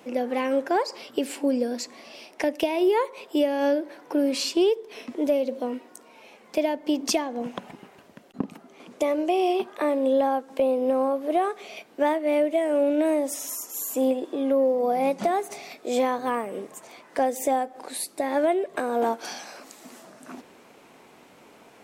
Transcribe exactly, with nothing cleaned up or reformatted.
de branques i fulles que queia i el cruixit d'herba trepitjava. També en la penombra va veure unes siluetes gegants que s'acostaven a la